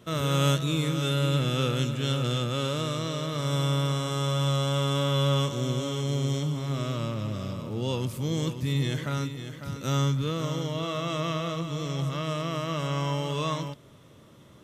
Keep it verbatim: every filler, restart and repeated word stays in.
إذا جاءوها وفتحت أبوابها